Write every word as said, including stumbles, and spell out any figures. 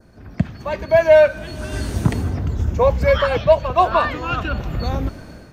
Zweite Bälle! Top, sehr weit, nochmal, nochmal!